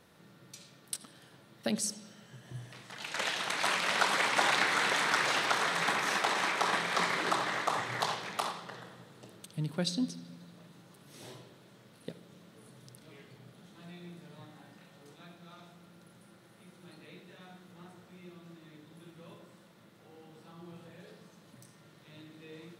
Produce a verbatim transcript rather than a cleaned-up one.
Thanks. Any questions? Yeah. My name is Aaron. I would like to ask if my data must be on Google Docs or somewhere else, and if